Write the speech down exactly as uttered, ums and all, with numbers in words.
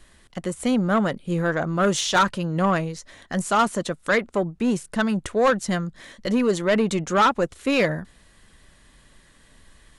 At the same moment he heard a most shocking noise, and saw such a frightful beast coming towards him that he was ready to drop with fear.